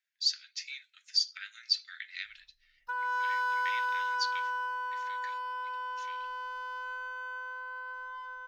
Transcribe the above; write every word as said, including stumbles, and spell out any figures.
Seventeen of the islands are inhabited, including the main islands of Ifuka and Foa.